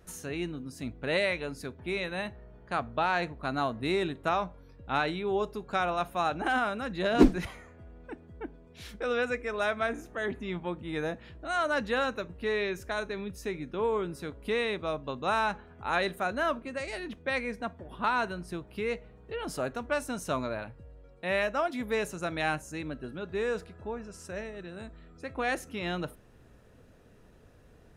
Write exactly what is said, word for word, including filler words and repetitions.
aí no, no Sem Prega, não sei o que, né? Acabar aí com o canal dele e tal. Aí o outro cara lá fala, não, não adianta. Pelo menos aquele lá é mais espertinho um pouquinho, né? Não, não adianta, porque esse cara tem muito seguidor, não sei o que, blá blá blá. Aí ele fala, não, porque daí a gente pega isso na porrada, não sei o que. Vejam só, então presta atenção, galera. É, da onde que veio essas ameaças aí, Matheus? Meu Deus, que coisa séria, né? Você conhece quem anda